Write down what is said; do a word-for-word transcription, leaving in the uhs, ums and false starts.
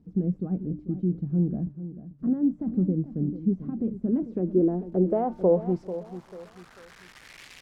is most likely to be due to hunger. An unsettled infant whose habits are less regular and therefore whose